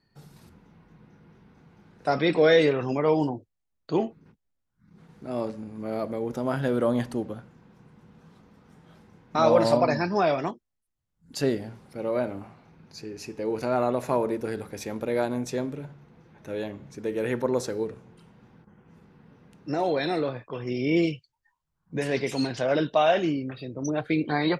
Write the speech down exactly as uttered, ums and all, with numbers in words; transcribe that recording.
Tapico ellos, los número uno. ¿Tú? No, me, me gusta más LeBron y Stupa. Ah, bueno, esa pareja No, es nueva, ¿no? sí, pero bueno, si, si te gusta ganar los favoritos y los que siempre ganen siempre, está bien. Si te quieres ir por lo seguro. No, bueno, los escogí desde que comencé a ver el pádel y me siento muy afín a ellos